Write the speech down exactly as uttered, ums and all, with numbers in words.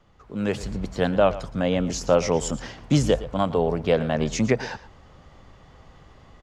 Üniversiteti bitirəndə artıq müəyyən bir staj olsun. Biz də buna doğru gəlməliyik. Çünki